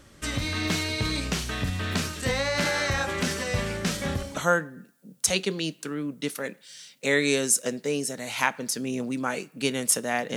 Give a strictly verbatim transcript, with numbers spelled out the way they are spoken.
Her taking me through different areas and things that had happened to me, and we might get into that